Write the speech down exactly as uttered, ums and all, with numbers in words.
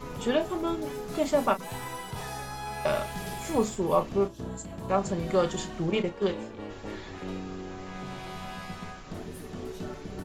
觉得他们更像把呃附属而不是当成一个就是独立的个体。